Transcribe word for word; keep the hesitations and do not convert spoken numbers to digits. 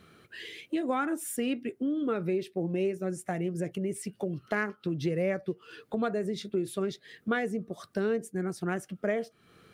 E agora, sempre, uma vez por mês, nós estaremos aqui nesse contato direto com uma das instituições mais importantes, né, nacionais que prestam